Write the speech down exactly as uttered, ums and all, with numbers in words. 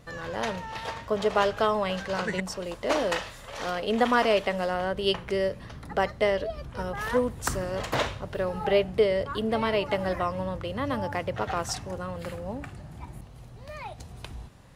அதனால் கொஞ்சம் பல்காகவும் வாங்கிக்கலாம் அப்படின்னு சொல்லிட்டு இந்த மாதிரி ஐட்டங்கள், அதாவது எக்கு, பட்டர், ஃப்ரூட்ஸு, அப்புறம் ப்ரெட்டு, இந்த மாதிரி ஐட்டங்கள் வாங்கணும் அப்படின்னா நாங்கள் கண்டிப்பாக காஸ்ட்கோ தான் வந்துடுவோம்.